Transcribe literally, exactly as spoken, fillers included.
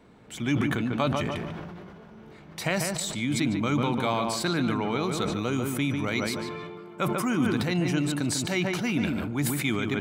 Lubricant budget. Tests using Mobilguard cylinder oils at low feed rates have proved that engines can stay cleaner with fewer